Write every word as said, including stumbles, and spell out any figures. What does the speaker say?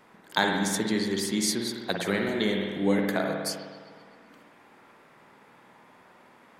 A lista de exercícios Adrenaline Workout.